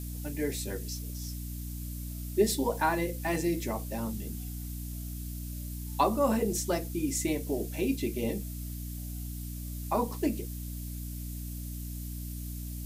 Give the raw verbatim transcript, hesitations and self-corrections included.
under Services. This will add it as a drop-down menu. I'll go ahead and select the sample page again. I'll click it.